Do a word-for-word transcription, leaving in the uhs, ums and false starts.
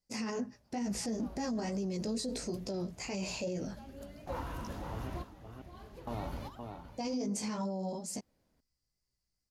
它半份半碗里面都是土豆，太黑了。单人餐哦。